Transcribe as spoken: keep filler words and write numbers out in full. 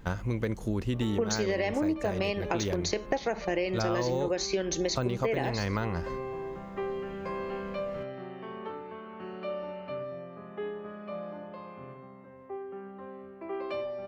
อ่ะมึงเป็นครูที่ดีมาก Considerem únicament els conceptes referents a les innovacions més punteres. ตอนนี้เขาเป็นยังไงมั่งอ่ะ